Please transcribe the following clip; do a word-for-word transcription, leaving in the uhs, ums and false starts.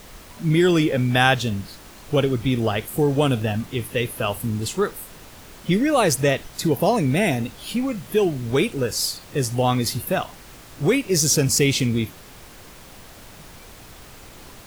merely imagined what it would be like for one of them if they fell from this roof. He realized that to a falling man, he would feel weightless as long as he fell. Weight is a sensation we've